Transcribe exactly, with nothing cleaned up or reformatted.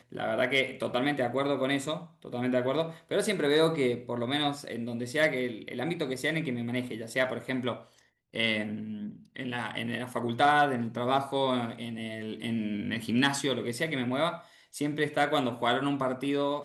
La verdad que totalmente de acuerdo con eso, totalmente de acuerdo, pero siempre veo que por lo menos en donde sea que el, el ámbito que sea en el que me maneje, ya sea por ejemplo en, en la, en la facultad, en el trabajo, en el, en el gimnasio, lo que sea que me mueva, siempre está cuando jugaron un partido